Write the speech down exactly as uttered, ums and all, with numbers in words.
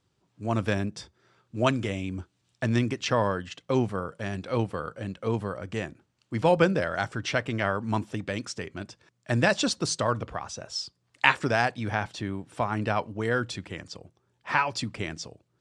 one event, one game, and then get charged over and over and over again. We've all been there after checking our monthly bank statement, and that's just the start of the process. After that, you have to find out where to cancel, how to cancel,